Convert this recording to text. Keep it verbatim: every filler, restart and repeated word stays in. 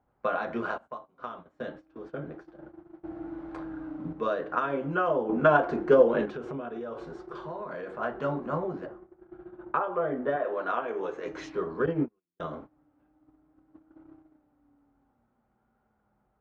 But I do have fucking common sense to a certain extent. But I know not to go into somebody else's car if I don't know them. I learned that when I was extremely young.